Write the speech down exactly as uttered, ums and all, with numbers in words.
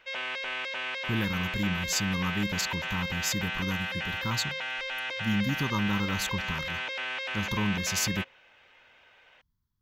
Quella era la prima e se non l'avete ascoltata e siete approdati qui per caso, vi invito ad andare ad ascoltarla. D'altronde se siete